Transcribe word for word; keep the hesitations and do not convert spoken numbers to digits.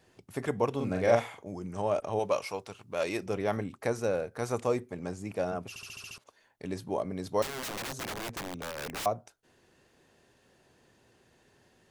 فكرة برضه النجاح وإن هو هو بقى شاطر، بقى يقدر يعمل كذا كذا type من المزيكا. أنا باشوف الأسبوع من أسبوعين نزّل أغنية ال اللي بعد